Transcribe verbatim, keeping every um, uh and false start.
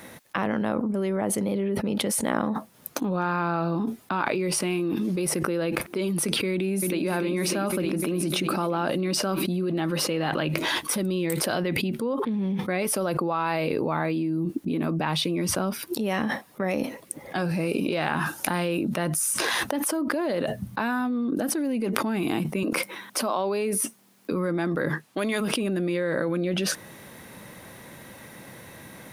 I don't know, really resonated with me just now. Wow. Uh, you're saying basically like the insecurities that you have in yourself, like the things that you call out in yourself, you would never say that like to me or to other people, mm-hmm. right? So like why why are you, you know, bashing yourself? Yeah, right. Okay, yeah. I that's that's so good. Um that's a really good point. I think to always remember when you're looking in the mirror or when you're just